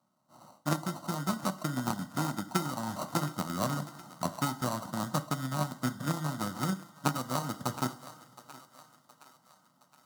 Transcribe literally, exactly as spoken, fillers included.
La coopération intercommunalité de cohérence territoriale, la coopération intercommunale est bien engagée et d'abord le préfet